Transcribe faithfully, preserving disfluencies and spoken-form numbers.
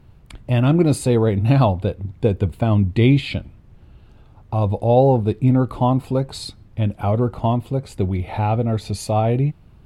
And I'm going to say right now that, that the foundation of all of the inner conflicts and outer conflicts that we have in our society